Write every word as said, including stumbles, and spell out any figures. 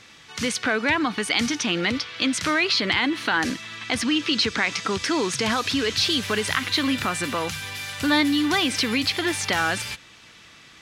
This program offers entertainment, inspiration, and fun, as we feature practical tools to help you achieve what is actually possible. Learn new ways to reach for the stars